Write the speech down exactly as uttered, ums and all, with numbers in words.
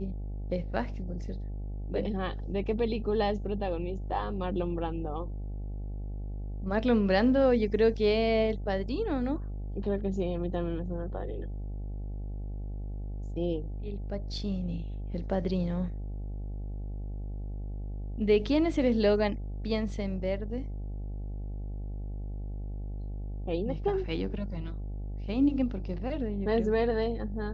Es básquetbol, ¿cierto? De, ajá, ¿de qué película es protagonista Marlon Brando? Marlon Brando, yo creo que es El Padrino, ¿no? Creo que sí, a mí también me suena El Padrino. Sí. El Pacini, El Padrino. ¿De quién es el eslogan Piensa en verde? ¿De Heineken? café, yo creo que no. Heineken porque es verde, yo Es creo. verde, ajá.